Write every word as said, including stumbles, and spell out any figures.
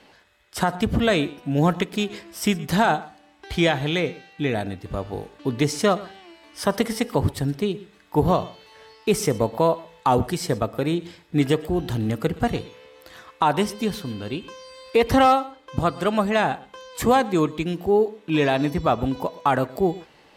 ଛାତି ଫୁଲାଇ ମୁହଁ ଟେକି ସିଧା ଠିଆ ହେଲେ ଲୀଳାନିଧି ବାବୁ। ଉଦ୍ଦେଶ୍ୟ ସତେକି ସେ କହୁଛନ୍ତି, କୁହ, ଏ ସେବକ ଆଉ କି ସେବା କରି ନିଜକୁ ଧନ୍ୟ କରିପାରେ? ଆଦେଶ ଦିଅ ସୁନ୍ଦରୀ। ଏଥର ଭଦ୍ରମହିଳା ଛୁଆ ଦିଓଟିଙ୍କୁ ଲୀଳାନିଧି ବାବୁଙ୍କ ଆଡ଼କୁ